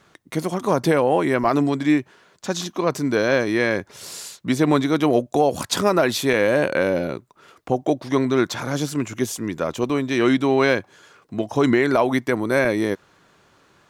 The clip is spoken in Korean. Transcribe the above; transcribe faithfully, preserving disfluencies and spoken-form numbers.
계속 할 것 같아요. 예, 많은 분들이 찾으실 것 같은데, 예, 미세먼지가 좀 없고 화창한 날씨에 예, 벚꽃 구경들 잘 하셨으면 좋겠습니다. 저도 이제 여의도에 뭐 거의 매일 나오기 때문에 예,